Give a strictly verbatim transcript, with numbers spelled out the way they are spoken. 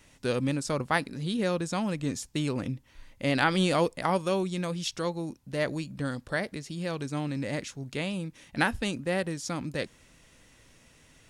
the Minnesota Vikings, he held his own against Thielen. And, I mean, although, you know, he struggled that week during practice, he held his own in the actual game. And I think that is something that